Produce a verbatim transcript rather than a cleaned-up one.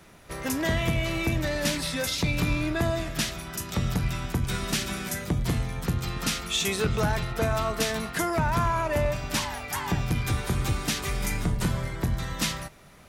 Her name is Yoshime. She's a black belt in karate.